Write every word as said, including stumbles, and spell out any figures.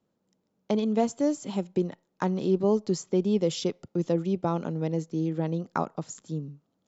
and investors have been unable to steady the ship with a rebound on Wednesday running out of steam